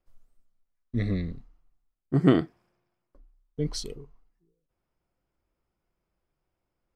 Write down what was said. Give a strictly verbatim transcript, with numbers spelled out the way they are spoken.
Mm-hmm. Mm-hmm. I think so.